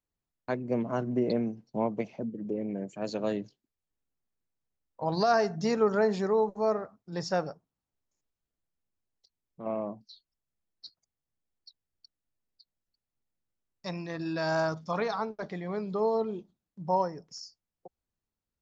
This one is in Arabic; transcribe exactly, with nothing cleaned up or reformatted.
حاج معاه البي ام، هو بيحب البي ام مش عايز يغير. والله اديله الرينج روفر لسبب. اه. ان الطريق عندك اليومين دول بايظ.